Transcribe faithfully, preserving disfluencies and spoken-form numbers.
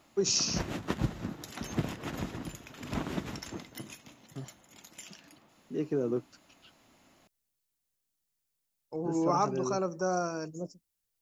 وش ليه كده يا دكتور؟ وعبده خلف ده اللي ماسك